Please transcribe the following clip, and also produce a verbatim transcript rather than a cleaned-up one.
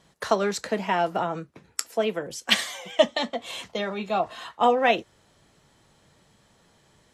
colors could have um, flavors. There we go. All right.